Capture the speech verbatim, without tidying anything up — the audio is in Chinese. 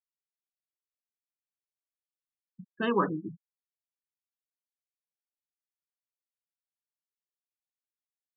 所以我理解。